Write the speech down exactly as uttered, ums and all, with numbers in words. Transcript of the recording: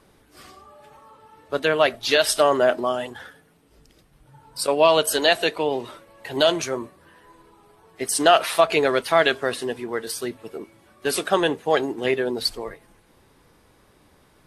But they're like just on that line. So while it's an ethical conundrum, it's not fucking a retarded person if you were to sleep with them. This will come important later in the story.